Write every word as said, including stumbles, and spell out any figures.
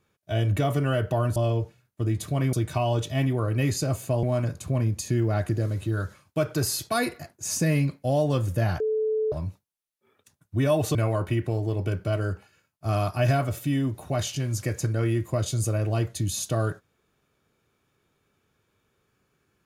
and governor at Barnstable for the twenty college, and you were a NASEF Fellow one twenty-two academic year. But despite saying all of that, we also know our people a little bit better. Uh, I have a few questions, get to know you questions that I'd like to start.